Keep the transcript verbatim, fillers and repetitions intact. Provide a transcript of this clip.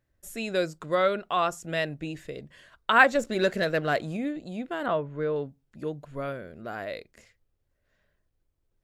See those grown-ass men beefing. I just be looking at them like, you, you man are real, you're grown, like...